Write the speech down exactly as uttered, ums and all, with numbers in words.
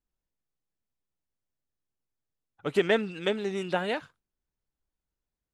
Ok, même, même les lignes d'arrière?